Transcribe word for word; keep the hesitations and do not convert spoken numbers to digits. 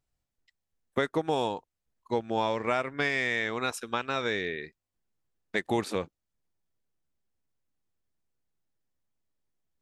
Fue como, como ahorrarme una semana de, de curso.